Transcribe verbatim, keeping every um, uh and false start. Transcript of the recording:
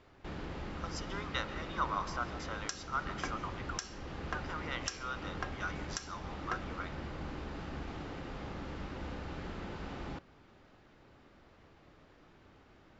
Considering that many of our starting salaries aren't astronomical, how can we ensure that we are using our own money right?